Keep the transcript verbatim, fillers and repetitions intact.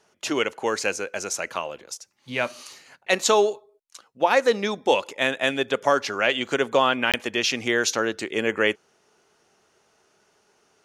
to it, of course, as a as a psychologist. Yep. And so why the new book and, and the departure, right? You could have gone ninth edition here, started to integrate